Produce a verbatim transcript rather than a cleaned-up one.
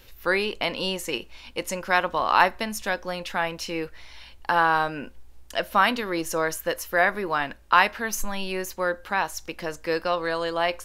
free and easy. It's incredible. I've been struggling trying to um, find a resource that's for everyone. I personally use WordPress because Google really likes